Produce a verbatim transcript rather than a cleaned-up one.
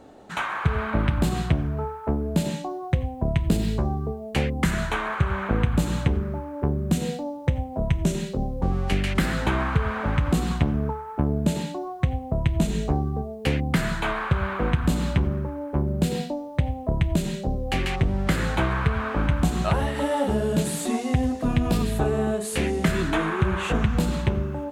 I had a simple fascination